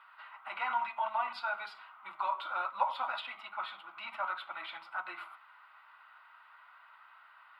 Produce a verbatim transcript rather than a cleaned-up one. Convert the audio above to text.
Again, on the online service, we've got uh, lots of S J T questions with detailed explanations and a